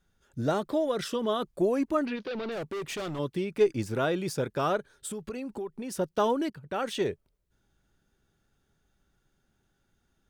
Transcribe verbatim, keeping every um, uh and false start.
લાખો વર્ષોમાં કોઈ પણ રીતે મને અપેક્ષા નહોતી કે ઇઝરાયેલી સરકાર સુપ્રીમ કોર્ટની સત્તાઓને ઘટાડશે.